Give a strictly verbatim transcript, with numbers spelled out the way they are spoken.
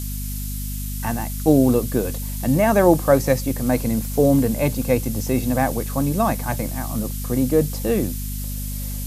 And they all look good. And now they're all processed, you can make an informed and educated decision about which one you like. I think that one looks pretty good too.